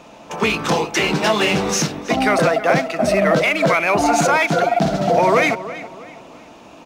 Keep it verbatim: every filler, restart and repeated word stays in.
We call ding-a-lings because they don't consider anyone else's safety or even